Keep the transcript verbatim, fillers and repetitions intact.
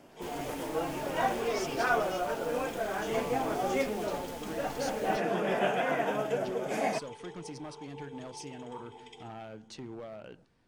So frequencies must be entered in L C N order uh, to uh,